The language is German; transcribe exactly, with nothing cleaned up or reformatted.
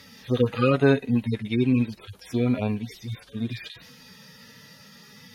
wäre gerade in der gegebenen Situation ein wichtiges politisches